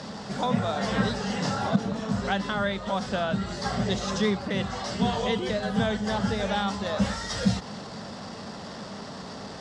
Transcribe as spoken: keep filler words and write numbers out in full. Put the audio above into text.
combo. And Harry Potter, the stupid idiot that knows nothing about it.